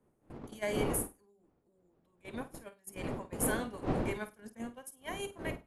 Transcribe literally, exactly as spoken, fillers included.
E aí eles, o, o do Game of Thrones e ele conversando, o Game of Thrones perguntou assim, e aí, como é,